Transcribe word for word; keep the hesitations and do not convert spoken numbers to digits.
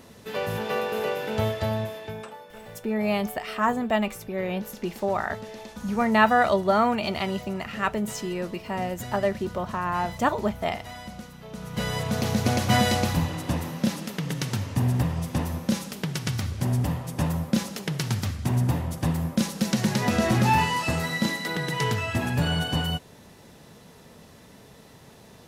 Experience that hasn't been experienced before. You are never alone in anything that happens to you because other people have dealt with it.